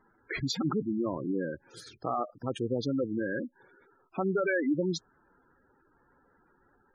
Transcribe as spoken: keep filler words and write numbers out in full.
괜찮거든요. 예, 다, 다 조사하셨나 보네. 한 달에 이동